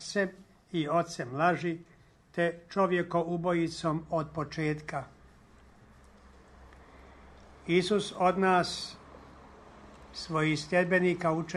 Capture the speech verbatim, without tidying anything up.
se i ocem laži, te čovjekoubojicom od početka. Isus od nas, svojih sljedbenika, uče